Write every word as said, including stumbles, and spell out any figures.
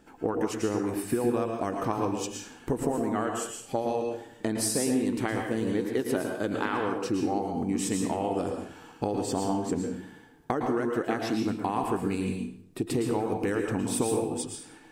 orchestra. We filled up our college performing arts hall and sang the entire thing. And it, it's a, an hour too long when you sing all the all the songs. And our director actually even offered me to take all the baritone solos.